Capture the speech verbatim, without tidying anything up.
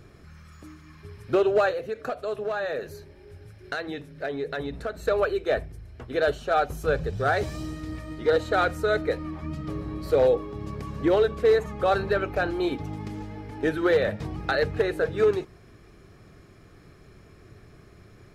Those wires, if you cut those wires and you and you and you touch them, what you get? You get a short circuit, right? You get a short circuit. So the only place God and the devil can meet is where? At a place of unity.